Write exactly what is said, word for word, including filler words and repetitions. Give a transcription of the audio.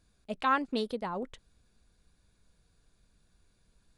I can't make it out.